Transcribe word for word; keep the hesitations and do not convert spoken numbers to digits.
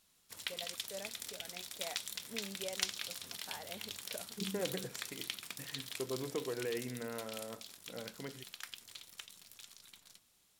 della ristorazione che Indie non si possono fare, ecco. Sì, soprattutto quelle in uh, uh, come si